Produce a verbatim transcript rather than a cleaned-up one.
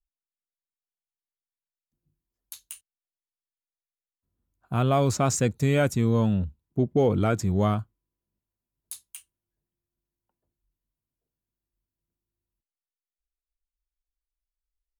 Aláùsá Secretariat rọrùn púpọ̀ láti wá.